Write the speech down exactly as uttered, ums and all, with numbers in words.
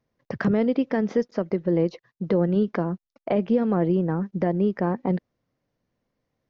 The community consists of the village Doineaka, Egia Marina, Danica and